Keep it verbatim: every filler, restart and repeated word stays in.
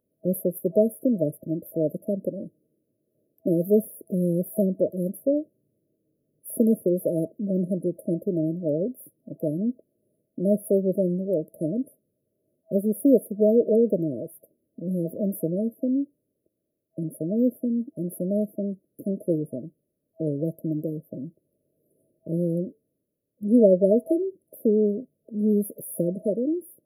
This is the best investment for the company. Now, this uh, sample answer finishes at one hundred twenty-nine words. Again, nicely within the word count. As you see, it's well organized. We have information, information, information, conclusion, or recommendation. Uh, you are welcome to use subheadings